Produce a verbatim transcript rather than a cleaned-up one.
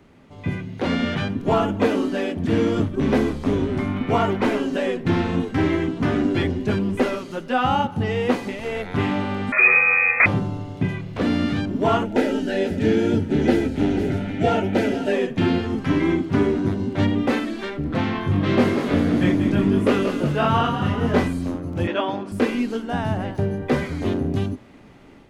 What will they do? What will they do? Victims of the darkness. What will they do? What will they do? Victims of the darkness, they don't see the light.